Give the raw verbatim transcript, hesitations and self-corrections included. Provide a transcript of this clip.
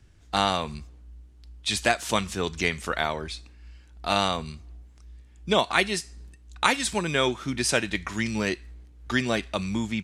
Um, just that fun-filled game for hours. Um, no, I just I just want to know who decided to greenlit greenlight a movie